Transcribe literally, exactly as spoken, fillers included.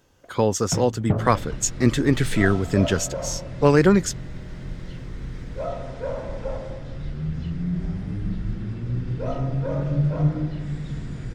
calls us all to be prophets and to interfere with injustice. While I don't expect